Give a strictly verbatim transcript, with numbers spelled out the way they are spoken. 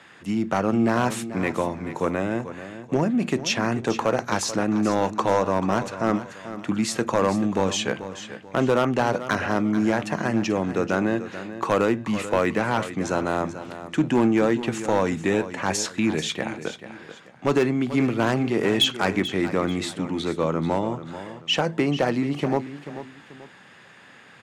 دی برای نفع نگاه میکنه، مهمه که چند تا کار اصلا ناکارآمد هم تو لیست کارامون باشه. من دارم در اهمیت انجام دادن کارهای بیفایده حرف میزنم تو دنیایی که فایده تسخیرش کرده. ما داریم میگیم رنگ عشق اگه پیدا نیست تو روزگار ما، شاید به این دلیلی که ما